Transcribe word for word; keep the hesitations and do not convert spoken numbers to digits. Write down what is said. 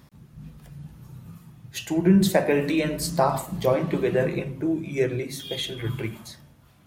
Students, faculty and staff join together in two yearly special retreats.